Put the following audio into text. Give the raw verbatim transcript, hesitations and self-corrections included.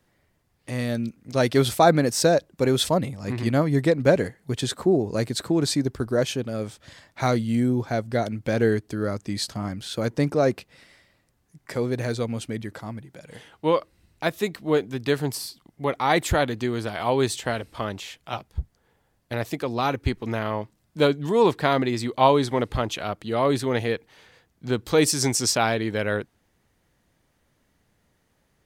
And like it was a five minute set, but it was funny. Like, mm-hmm. you know, you're getting better, which is cool. Like it's cool to see the progression of how you have gotten better throughout these times. So I think like COVID has almost made your comedy better. Well, I think what the difference, what I try to do is I always try to punch up. And I think a lot of people now, the rule of comedy is you always want to punch up. You always want to hit the places in society that are